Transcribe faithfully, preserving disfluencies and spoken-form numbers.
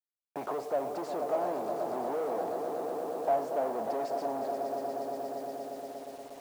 because they disobeyed the word as they were destined